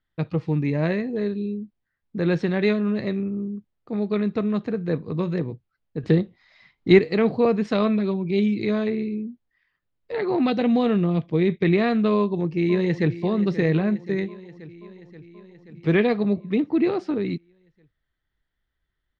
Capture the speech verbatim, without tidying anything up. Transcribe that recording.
las profundidades del, del escenario en, en- como con entornos tres D, o dos D, po, ¿cachai? Y era era un juego de esa onda, como que iba ahí- era como matar monos, ¿no? Pues ir peleando, como que iba hacia el fondo, hacia adelante, pero era como bien curioso y